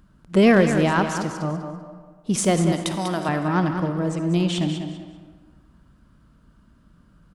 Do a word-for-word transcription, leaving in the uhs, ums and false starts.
There is the obstacle, he said in a tone of ironical resignation.